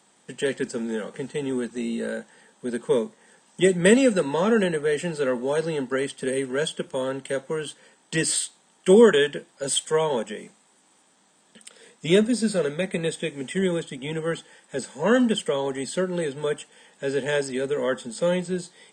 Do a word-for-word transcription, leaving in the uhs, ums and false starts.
projected something there. I'll continue with the, uh, with the quote. Yet many of the modern innovations that are widely embraced today rest upon Kepler's distorted astrology. The emphasis on a mechanistic, materialistic universe has harmed astrology certainly as much as it has the other arts and sciences.